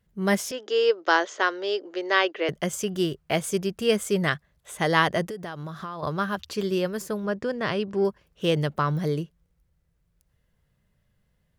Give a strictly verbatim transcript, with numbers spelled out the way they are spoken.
ꯃꯁꯤꯒꯤ balsamic vinaigrette ꯑꯁꯤꯒꯤ ꯑꯦꯁꯤꯗꯤꯇꯤ ꯑꯁꯤꯅ ꯁꯂꯥꯗ ꯑꯗꯨꯗ ꯃꯍꯥꯎ ꯑꯃ ꯍꯥꯞꯆꯤꯜꯂꯤ ꯑꯃꯁꯨꯡ ꯃꯗꯨꯅ ꯑꯩꯕꯨ ꯍꯦꯟꯅ ꯄꯥꯝꯍꯜꯂꯤ꯫